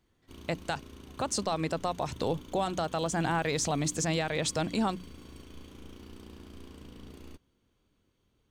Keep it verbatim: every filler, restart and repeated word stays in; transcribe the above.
että katsotaan mitä tapahtuu, kun antaa tällaisen ääri-islamistisen järjestön ihan